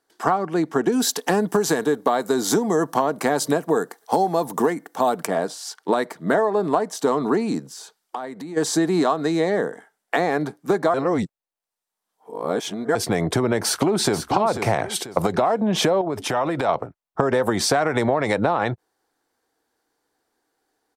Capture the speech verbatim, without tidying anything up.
Proudly produced and presented by the Zoomer Podcast Network, home of great podcasts like Marilyn Lightstone Reads, Idea City on the Air, and The Garden. Listening to an exclusive, exclusive podcast of The Garden Show with Charlie Dobbin. Heard every Saturday morning at nine.